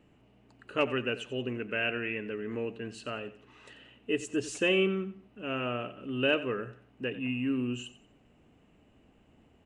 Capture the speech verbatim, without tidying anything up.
cover that's holding the battery and the remote inside. It's the same uh, lever that you use